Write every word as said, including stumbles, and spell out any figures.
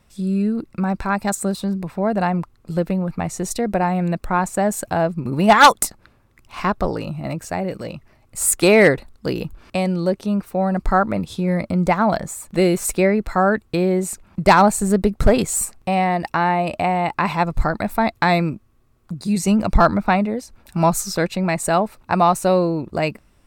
you, my podcast listeners before, that I'm living with my sister, but I am in the process of moving out happily and excitedly, scaredly, and looking for an apartment here in Dallas. The scary part is Dallas is a big place, and I uh, I have apartment fi- I'm using apartment finders. I'm also searching myself. I'm also like